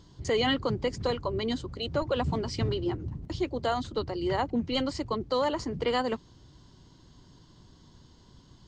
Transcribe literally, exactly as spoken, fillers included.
Se dio en el contexto del convenio suscrito con la Fundación Vivienda, ejecutado en su totalidad, cumpliéndose con todas las entregas de los